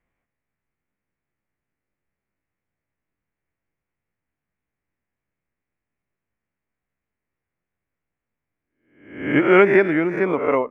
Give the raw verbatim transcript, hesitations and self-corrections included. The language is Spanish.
Yo lo entiendo, yo lo entiendo, pero